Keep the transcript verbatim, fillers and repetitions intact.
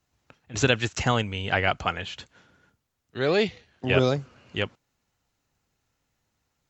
instead of just telling me I got punished. Really? Yep. Really? Yep.